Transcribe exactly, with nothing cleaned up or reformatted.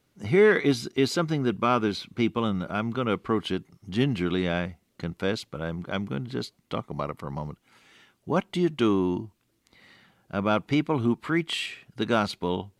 Here is, is something that bothers people, and I'm going to approach it gingerly, I confess, but I'm I'm going to just talk about it for a moment. What do you do about people who preach the gospel